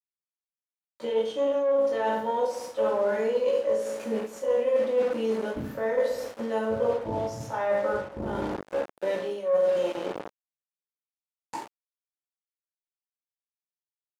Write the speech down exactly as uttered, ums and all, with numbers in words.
Digital Devil Story is considered to be the first notable cyberpunk video game.